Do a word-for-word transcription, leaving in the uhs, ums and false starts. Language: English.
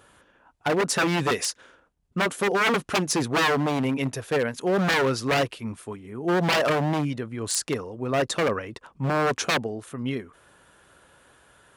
I will tell you this, not for all of Prince's well-meaning interference, or Moa's liking for you, or my own need of your skill, will I tolerate more trouble from you.